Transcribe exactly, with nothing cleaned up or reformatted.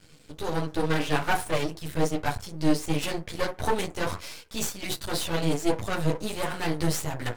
Tout rend hommage à Raphaël qui faisait partie de ces jeunes pilotes prometteurs qui s'illustrent sur les épreuves hivernales de sable.